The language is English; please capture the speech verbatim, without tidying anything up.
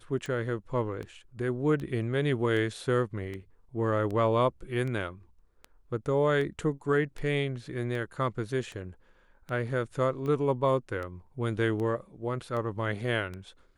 which I have published. They would in many ways serve me, were I well up in them. But though I took great pains in their composition, I have thought little about them when they were once out of my hands.